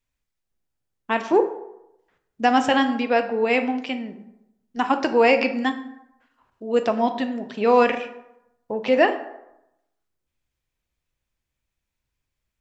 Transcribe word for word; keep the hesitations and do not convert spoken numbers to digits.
عارفه؟ ده مثلا بيبقى جواه ممكن نحط جواه جبنة وطماطم وخيار وكده.